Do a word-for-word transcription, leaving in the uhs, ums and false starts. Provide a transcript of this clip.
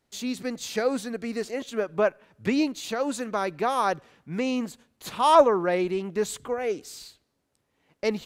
she's been chosen to be this instrument, but being chosen by God means tolerating disgrace and